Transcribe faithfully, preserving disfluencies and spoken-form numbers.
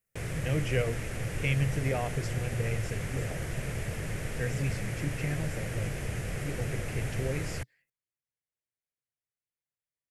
no joke, came into the office one day and said, "Well, there's these YouTube channels that like you open kid toys